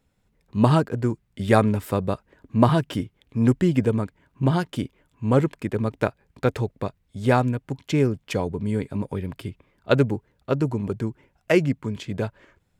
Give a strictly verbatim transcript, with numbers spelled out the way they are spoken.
ꯃꯍꯥꯛ ꯑꯗꯨ ꯌꯥꯝꯅ ꯐꯕ ꯃꯍꯥꯛꯀꯤ ꯅꯨꯄꯤꯒꯤꯗꯃꯛ ꯃꯍꯥꯛꯀꯤ ꯃꯔꯨꯞꯀꯤꯗꯃꯛꯇ ꯀꯠꯊꯣꯛꯄ ꯌꯥꯝꯅ ꯄꯨꯛꯆꯦꯜ ꯆꯥꯎꯕ ꯃꯤꯑꯣꯏ ꯑꯃ ꯑꯣꯏꯔꯝꯈꯤ꯫ ꯑꯗꯨꯕꯨ ꯑꯗꯨꯒꯨꯝꯕꯗꯨ ꯑꯩꯒꯤ ꯄꯨꯟꯁꯤꯗ